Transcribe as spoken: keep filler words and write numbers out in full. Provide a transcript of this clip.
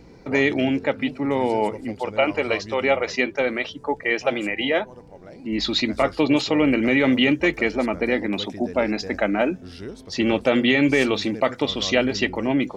de un capítulo importante en la historia reciente de México, que es la minería y sus impactos no solo en el medio ambiente, que es la materia que nos ocupa en este canal, sino también de los impactos sociales y económicos.